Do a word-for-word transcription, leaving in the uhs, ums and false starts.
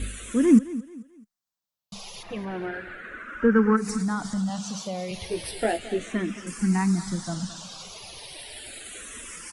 What is it? He murmured, though the words had not been necessary to express his sense of her magnetism.